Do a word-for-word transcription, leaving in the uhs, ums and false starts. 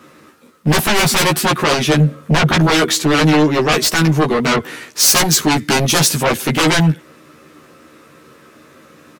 Nothing else added to the equation, no good works to earn your, your right standing before God. No, since we've been justified, forgiven,